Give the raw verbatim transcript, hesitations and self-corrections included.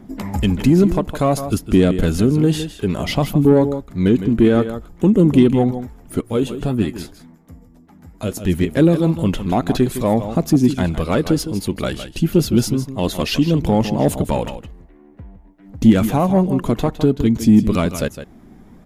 In diesem Podcast ist Bär persönlich in Aschaffenburg, Miltenberg und Umgebung für euch unterwegs. Als BWLerin und Marketingfrau hat sie sich ein breites und zugleich tiefes Wissen aus verschiedenen Branchen aufgebaut. Die Erfahrung und Kontakte bringt sie bereits seit